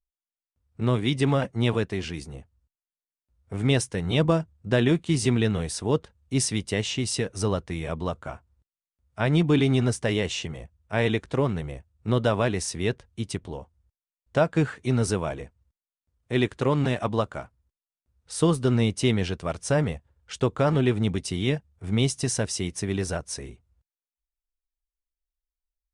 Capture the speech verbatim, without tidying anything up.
Но, видимо, не в этой жизни. Вместо неба далекий земляной свод и светящиеся золотые облака. Они были не настоящими, а электронными, но давали свет и тепло. Так их и называли. Электронные облака. Созданные теми же творцами, что канули в небытие вместе со всей цивилизацией.